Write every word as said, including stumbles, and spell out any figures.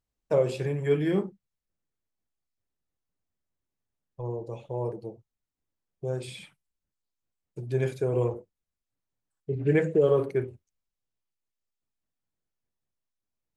ستة وعشرين يوليو. اه ده حوار ده. ماشي. اديني اختيارات. اديني اختيارات كده.